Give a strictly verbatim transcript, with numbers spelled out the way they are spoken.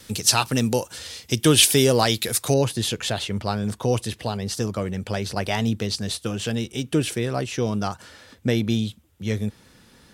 think it's happening, but it does feel like, of course, there's succession planning, of course, there's planning still going in place like any business does, and it, it does feel like, Sean, that maybe Jurgen